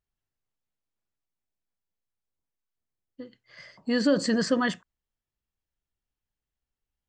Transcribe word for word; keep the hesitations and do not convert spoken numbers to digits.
E os outros ainda são mais.